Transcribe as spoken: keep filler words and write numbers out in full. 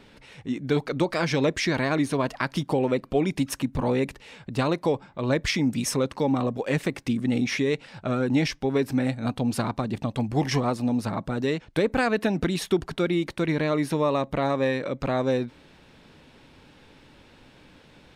dokáže lepšie realizovať akýkoľvek politický projekt ďaleko lepším výsledkom alebo efektívnejšie, než povedzme na tom západe, na tom buržoáznom západe. To je práve ten prístup, ktorý, ktorý realizovala práve, práve